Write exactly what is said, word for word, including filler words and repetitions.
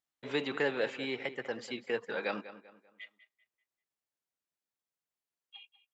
فيديو كده بيبقى فيه حتّة تمثيل كده بتبقى جامدة.